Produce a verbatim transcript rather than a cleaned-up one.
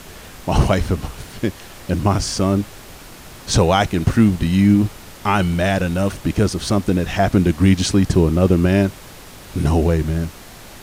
my wife and, my, and my son, so I can prove to you I'm mad enough because of something that happened egregiously to another man? No way, man.